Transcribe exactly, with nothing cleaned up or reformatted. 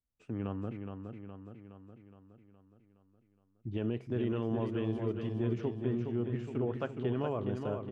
Yunanlar, Yunanlar, Yunanlar, Yunanlar, Yunanlar, Yunanlar, Yunanlar, Yunanlar. Yemekleri inanılmaz benziyor, dilleri çok benziyor. Bir sürü ortak kelime var mesela.